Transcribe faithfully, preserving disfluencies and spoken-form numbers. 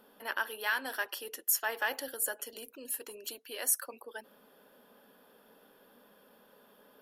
eine Ariane-Rakete zwei weitere Satelliten für den G P S-Konkurrenten